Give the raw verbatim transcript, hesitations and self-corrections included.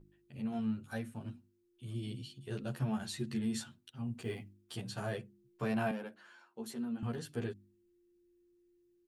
en un iPhone y, y es la que más se utiliza, aunque quién sabe, pueden haber opciones mejores, pero